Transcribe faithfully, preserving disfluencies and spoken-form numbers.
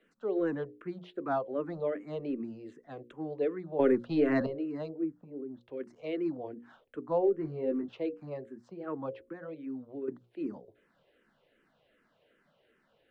Pastor Leonard preached about loving our enemies and told everyone if he had any angry feelings towards anyone to go to him and shake hands and see how much better you would feel.